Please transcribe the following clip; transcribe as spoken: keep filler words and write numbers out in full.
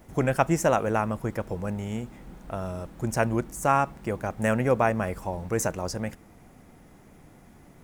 คุณนะครับที่สละเวลามาคุยกับผมวันนี้คุณชันวุฒิทราบเกี่ยวกับแนวนโยบายใหม่ของบริษัทเราใช่ไหม